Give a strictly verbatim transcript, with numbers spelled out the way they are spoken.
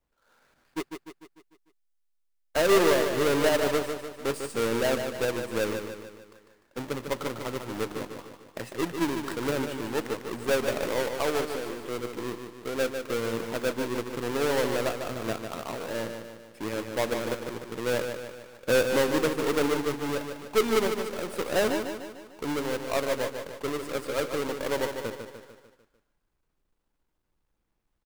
ايوه هي اللعبه، بس بس اللعبه بتعمل ازاي؟ انت بتفكر في حاجه في المطلق، بس انت اللي بتخليها مش في المطلق. ازاي بقى؟ أو- اول سؤال تقول لك الحاجه دي الكترونيه ولا لا؟ لا او اه فيها بعض الحاجات الالكترونيه آه، موجوده في الاوضه اللي انت فيها. كل ما تسال سؤال كل ما تقرب اكتر، كل ما تسال سؤال كل ما تقرب اكتر.